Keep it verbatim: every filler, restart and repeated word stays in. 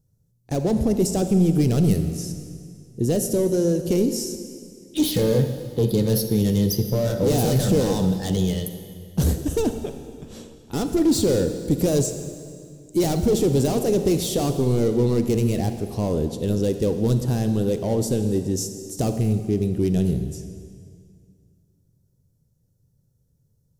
At one point they stopped giving you green onions. Is that still the case? You sure? They gave us green onions before? Or yeah, was it like sure. our mom adding it? I'm pretty sure, because, yeah, I'm pretty sure, because that was like a big shock when we were, when we were getting it after college. And it was like the one time when like all of a sudden they just stopped giving green onions.